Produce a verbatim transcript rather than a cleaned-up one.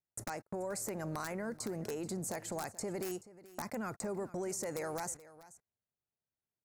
by coercing a minor to engage in sexual activity. Back in October, police say they arrested